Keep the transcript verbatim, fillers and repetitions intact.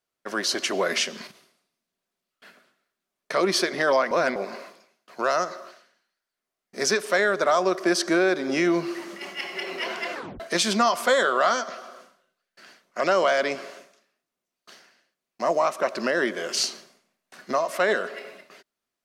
every situation. Cody's sitting here like, what? Right? Is it fair that I look this good and you? It's just not fair, right? I know, Addie. My wife got to marry this. Not fair.